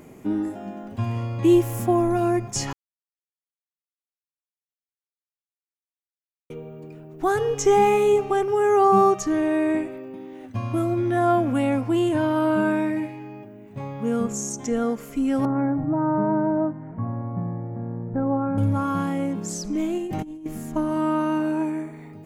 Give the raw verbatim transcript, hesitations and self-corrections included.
before our time. One day when we're older, we'll know where we are. We'll still feel our love, though our lives may be far.